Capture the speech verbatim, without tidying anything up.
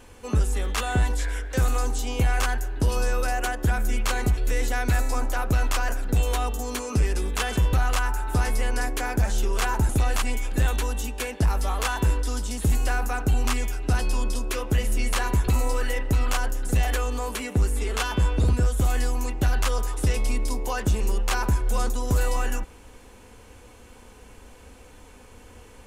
O meu semblante, eu não tinha nada, ou eu era traficante. Veja minha conta bancária com algum número grande. Vai lá, fazendo a caga chorar sozinho, lembro de quem tava lá. Tu disse tava comigo pra tudo que eu precisar. Não olhei pro lado, sério eu não vi você lá. Nos meus olhos muita dor, sei que tu pode notar. Quando eu olho